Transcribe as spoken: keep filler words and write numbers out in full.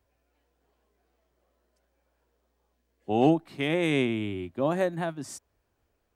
Okay, go ahead and have a